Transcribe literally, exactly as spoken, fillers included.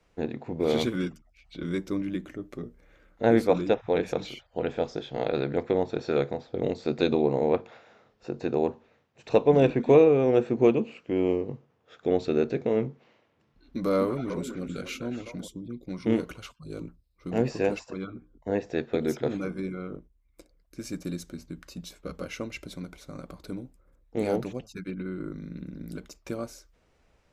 Et du coup, bah. J'avais j'avais tendu les clopes euh, Ah au oui, par soleil terre pour pour les qu'elles faire, sé- sèchent. pour les faire sécher. Ouais, elles avaient bien commencé ces vacances. Mais bon, c'était drôle en vrai. C'était drôle. Tu te rappelles, on avait fait quoi? euh, On a fait quoi d'autre? Parce que ça commence à dater quand même. Bah ouais, moi je me souviens de la chambre, je me souviens qu'on jouait Hmm. à Clash Royale. Je jouais Ah oui, beaucoup à c'est vrai, Clash c'était. Royale. Ouais, c'était l'époque de Tu sais, Clash. on avait, euh, tu sais, c'était l'espèce de petite, je sais pas, pas chambre, je sais pas si on appelle ça un appartement. Et à Non. droite, il y avait le, hum, la petite terrasse.